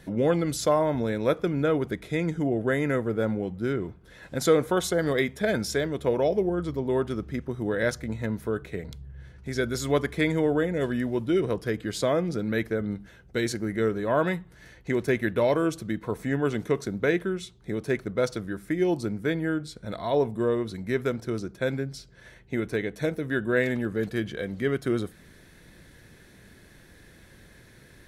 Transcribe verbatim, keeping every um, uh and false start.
Warn them solemnly and let them know what the king who will reign over them will do. And so in First Samuel eight ten, Samuel told all the words of the Lord to the people who were asking him for a king. He said, this is what the king who will reign over you will do. He'll take your sons and make them basically go to the army. He will take your daughters to be perfumers and cooks and bakers. He will take the best of your fields and vineyards and olive groves and give them to his attendants. He will take a tenth of your grain and your vintage and give it to his